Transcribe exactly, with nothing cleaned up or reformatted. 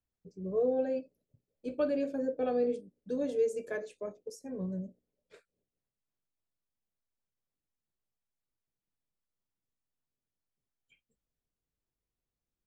vôlei. E poderia fazer pelo menos duas vezes de cada esporte por semana, né?